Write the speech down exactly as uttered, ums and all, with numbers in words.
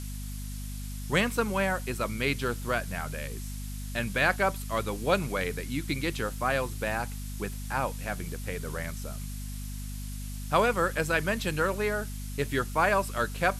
Ransomware is a major threat nowadays, and backups are the one way that you can get your files back without having to pay the ransom. However, as I mentioned earlier, if your files are kept